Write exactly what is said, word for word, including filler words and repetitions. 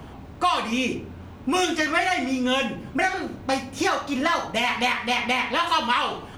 ก็ดีมึงจะไม่ได้มีเงินไม่ต้องไปเที่ยวกินเหล้าแดกแดกแดกแดกแล้วก็เมา